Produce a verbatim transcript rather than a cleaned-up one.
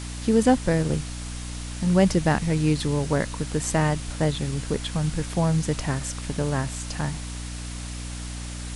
She was up early, and went about her usual work with the sad pleasure with which one performs a task for the last time.